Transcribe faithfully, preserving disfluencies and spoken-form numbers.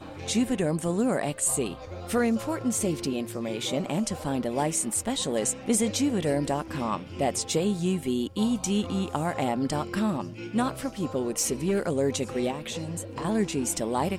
Juvederm Volure X C. For important safety information and to find a licensed specialist, visit Juvederm dot com. That's J U V E D E R M dot com. Not for people with severe allergic reactions, allergies to light